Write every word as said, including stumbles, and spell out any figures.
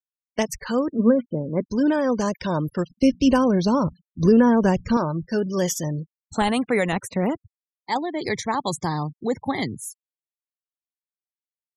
That's code LISTEN at Blue Nile dot com for fifty dollars off. Blue Nile dot com, code LISTEN. Planning for your next trip? Elevate your travel style with Quince.